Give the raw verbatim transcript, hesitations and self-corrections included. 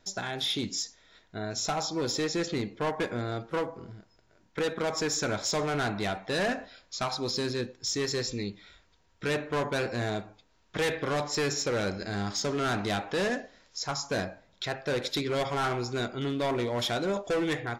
style sheets sas bu C S S ning preprocessori hisoblanadi deyapti. Sas bu C S S ning preprocessori hisoblanadi deyapti. Sasda katta va kichik loyihalarimizni unumdorligi oshadi va qo'l mehnati